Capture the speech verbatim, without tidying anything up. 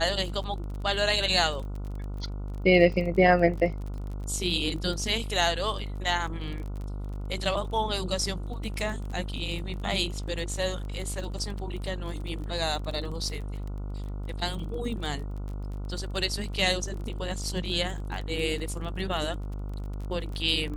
es como valor agregado. Sí, definitivamente. Sí, entonces, claro, la, el trabajo con educación pública aquí en mi país, pero esa, esa educación pública no es bien pagada para los docentes. Le pagan muy mal. Entonces, por eso es que hago ese tipo de asesoría de, de forma privada, porque